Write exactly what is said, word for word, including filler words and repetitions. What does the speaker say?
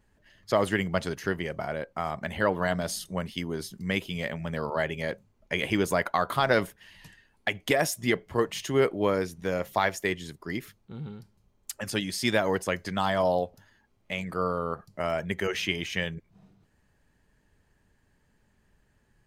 So I was reading a bunch of the trivia about it. Um, and Harold Ramis, when he was making it and when they were writing it, he was like, our kind of, I guess the approach to it was the five stages of grief. Mm-hmm. And so you see that where it's like denial, anger, uh, negotiation,